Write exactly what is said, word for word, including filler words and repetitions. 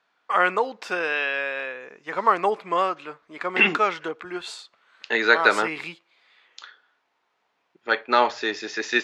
un autre... Il euh, y a comme un autre mode, là. Il y a comme une coche de plus. Exactement. En série. Fait que non, c'est, c'est, c'est, c'est,